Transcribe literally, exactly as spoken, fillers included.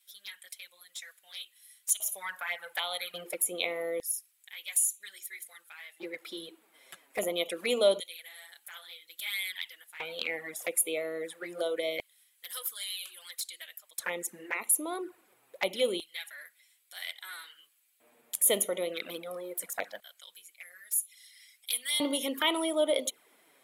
looking at the table in SharePoint, steps four and five of validating, fixing errors. I guess really three, four, and five you repeat because then you have to reload the data, validate it again, identify any errors, fix the errors, reload it, and hopefully you only have to do that a couple times maximum. Ideally, never, but um, since we're doing it manually, it's expected that there'll be errors. And then we can finally load it into